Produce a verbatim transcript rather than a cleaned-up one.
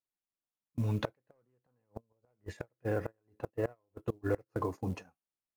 Muntaketa horietan egongo da gizarte errealitatea hobeto ulertzeko funtsa.